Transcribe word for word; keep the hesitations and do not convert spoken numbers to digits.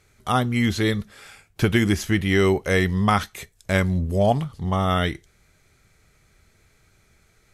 I'm using, to do this video, a Mac M one, my